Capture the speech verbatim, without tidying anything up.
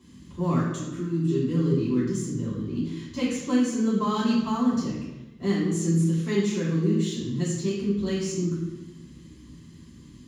Part to proved ability or disability takes place in the body politic, and since the French Revolution has taken place in